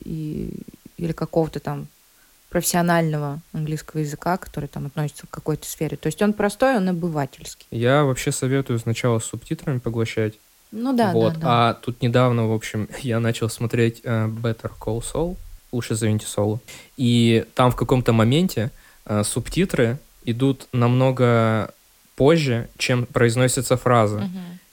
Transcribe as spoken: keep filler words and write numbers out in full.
и, или какого-то там профессионального английского языка, который там относится к какой-то сфере. То есть он простой, он обывательский. Я вообще советую сначала с субтитрами поглощать. Ну да, вот. да, да. А тут недавно, в общем, я начал смотреть uh, Better Call Saul, лучше зовите Солу. И там в каком-то моменте uh, субтитры идут намного позже, чем произносится фраза. Uh-huh.